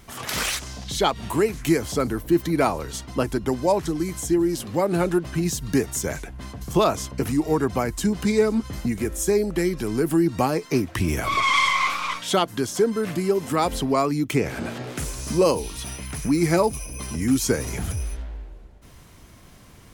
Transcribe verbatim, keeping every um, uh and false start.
Shop great gifts under fifty dollars, like the DeWalt Elite Series one hundred piece bit set. Plus, if you order by two p.m., you get same-day delivery by eight p.m. Shop December deal drops while you can. Lowe's. We help, you save.